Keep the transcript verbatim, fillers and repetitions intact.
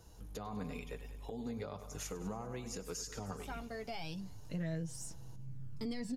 Dominated, holding up the Ferraris of Ascari. Somber day. It is. And there's